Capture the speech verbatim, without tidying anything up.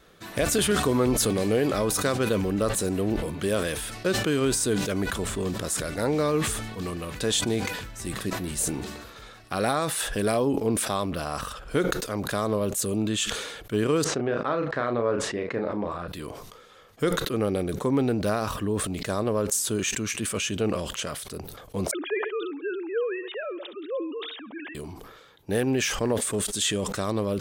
Herzlich willkommen zu einer neuen Ausgabe der Mundart-Sendung um B R F. Es begrüßt der Mikrofon Pascal Gangalf und unter Technik Siegfried Niesen. Alaf, Hello und Farmdach. Högt am Karnevalssonntag begrüßen wir alle Karnevalsjäcken am Radio. Högt und an einem kommenden Tag laufen die Karnevalszüge durch die verschiedenen Ortschaften. Und nämlich hundertfünfzig Jahre Karneval